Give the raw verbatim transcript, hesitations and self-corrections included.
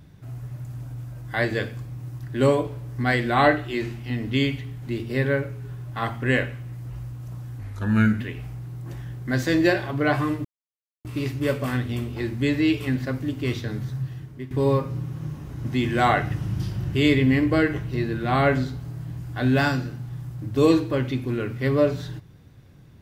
Isaac, lo, my Lord is indeed the hearer of prayer. Commentary. Messenger Abraham, peace be upon him, is busy in supplications before the Lord. He remembered his Lord's, Allah's, those particular favors